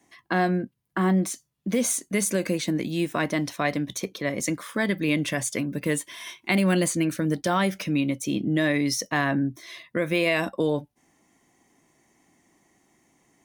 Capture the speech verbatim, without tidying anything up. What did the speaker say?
Um, and this this location that you've identified in particular is incredibly interesting because anyone listening from the dive community knows um, Revere or